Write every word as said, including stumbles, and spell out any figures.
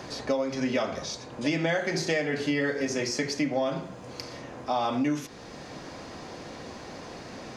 going to the youngest. The American standard here is a sixty-one. Um, new